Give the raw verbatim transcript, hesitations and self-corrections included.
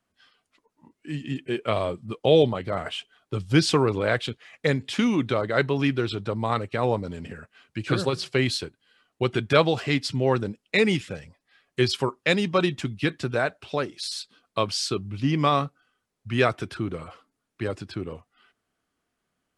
uh, the, oh my gosh, the visceral reaction. And two, Doug, I believe there's a demonic element in here, because sure. let's face it, what the devil hates more than anything is for anybody to get to that place of sublima beatitudo, beatitudo,